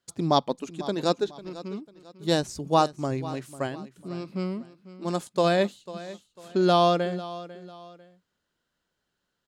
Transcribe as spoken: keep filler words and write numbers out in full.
στη μάπα τους και ήταν οι γάτες mm-hmm. Yes, what my, my friend mm-hmm. Μόνο αυτό έχει Φλόρε